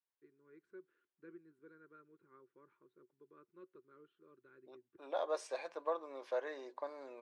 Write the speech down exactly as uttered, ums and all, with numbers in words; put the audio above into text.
ان هو يكسب، ده بالنسبه لي انا بقى متعه وفرحه، وساعات كنت ببقى اتنطط من على وش الارض عادي جدا. لا بس حته برضه ان الفريق يكون